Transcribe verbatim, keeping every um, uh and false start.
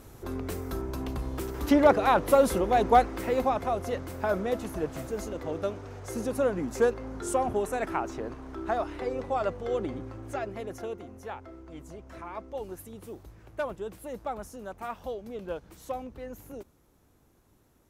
T-Roc R 专属的外观、黑化套件，还有 Matrix 的矩阵式的头灯、十九寸的铝圈、双活塞的卡钳，还有黑化的玻璃、湛黑的车顶架，以及卡泵的 C 柱。但我觉得最棒的是呢，它后面的双边四